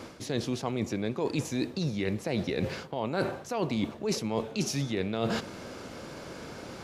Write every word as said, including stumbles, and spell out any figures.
证书上面只能够一直一延再延哦，那到底为什么一直延呢？